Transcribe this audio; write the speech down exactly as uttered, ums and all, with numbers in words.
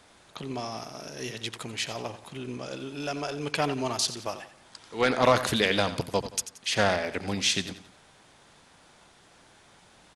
كل ما يعجبكم إن شاء الله، كل ما المكان المناسب لباله. وين أراك في الإعلام بالضبط؟ شاعر، منشد؟